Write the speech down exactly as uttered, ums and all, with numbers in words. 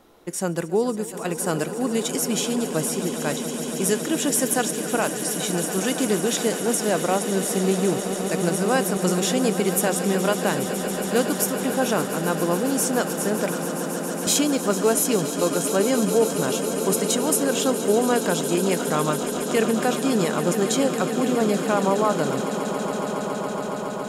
Александр Голубев, Александр Кудлич и священник Василий Ткач. Из открывшихся царских врат священнослужители вышли на своеобразную солею. Так называется возвышение перед царскими вратами. Для удобства прихожан она была вынесена в центр. Священник возгласил «Благословен Бог наш», после чего совершил полное кождение храма. Термин «кождение» обозначает окуривание храма ладаном.